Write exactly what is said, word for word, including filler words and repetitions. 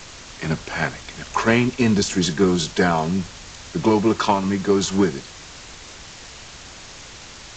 in a panic. And if Crane Industries goes down, the global economy goes with it.